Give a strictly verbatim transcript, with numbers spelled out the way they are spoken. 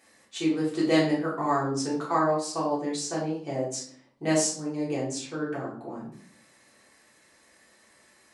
She lifted them in her arms, and Carl saw their sunny heads nestling against her dark one.